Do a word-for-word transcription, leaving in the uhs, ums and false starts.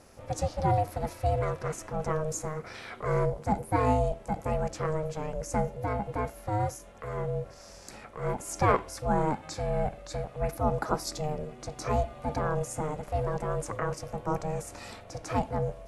particularly for the female classical dancer, um, that they that they were challenging. So their, their first um, uh, steps were to, to reform costume, to take the dancer, the female dancer, out of the bodice, to take them